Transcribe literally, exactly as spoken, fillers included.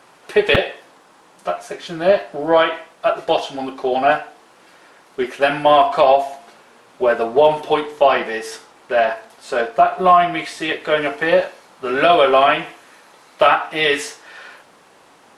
pivot, that section there, right at the bottom on the corner. We can then mark off where the one point five is there. So that line, we see it going up here, the lower line, that is